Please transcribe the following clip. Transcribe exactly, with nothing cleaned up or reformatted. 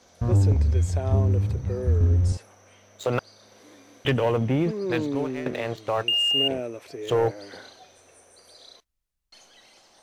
Listen to the sound of the birds. So now did all of these. Mm, let's go ahead and start. The smell of the so, air.